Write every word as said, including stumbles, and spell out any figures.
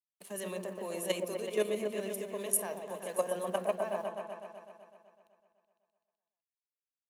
fazer muita coisa. E todo dia eu me arrependo de ter começado, porque agora não dá pra parar.